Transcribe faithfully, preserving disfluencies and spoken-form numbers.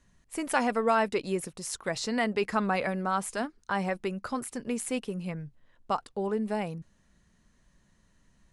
Since I have arrived at years of discretion and become my own master, I have been constantly seeking him, but all in vain.